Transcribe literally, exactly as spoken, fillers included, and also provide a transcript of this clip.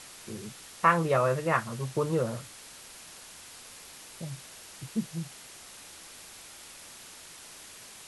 อืมข้างเดียวอะไรสักอย่างมันคุ้นๆอยู่นะ